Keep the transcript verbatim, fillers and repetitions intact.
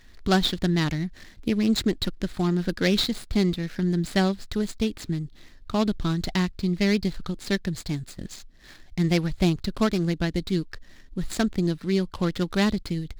blush of the matter, the arrangement took the form of a gracious tender from themselves to a statesman called upon to act in very difficult circumstances, and they were thanked accordingly by the Duke, with something of real cordial gratitude,